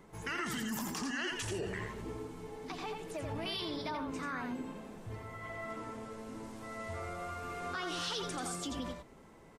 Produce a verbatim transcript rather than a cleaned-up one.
Anything you could create for me. I hope it's a really long time. I hate our stupid